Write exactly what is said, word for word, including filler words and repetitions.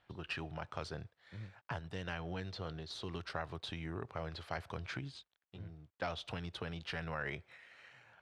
to go chill with my cousin. Mm-hmm. And then I went on a solo travel to Europe. I went to five countries. In, mm-hmm. That was twenty twenty, January.